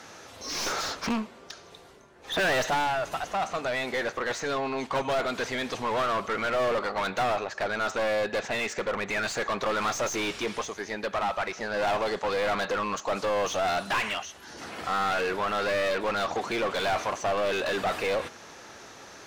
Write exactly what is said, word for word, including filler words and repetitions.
Sí, está, está, está bastante bien, Kairos, porque ha sido un, un combo de acontecimientos muy bueno. Primero, lo que comentabas, las cadenas de, de Fénix que permitían ese control de masas y tiempo suficiente para la aparición de Dargo que pudiera meter unos cuantos uh, daños al bueno de, bueno de Juji, lo que le ha forzado el, el vaqueo.